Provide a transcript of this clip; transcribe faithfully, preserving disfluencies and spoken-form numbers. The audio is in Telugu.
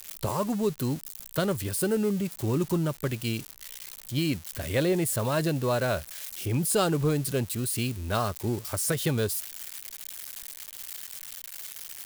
తాగుబోతు తన వ్యసనం నుండి కోలుకున్నప్పటికీ, ఈ దయలేని సమాజం ద్వారా హింస అనుభవించడం చూసి నాకు అసహ్యం వేస్తోంది.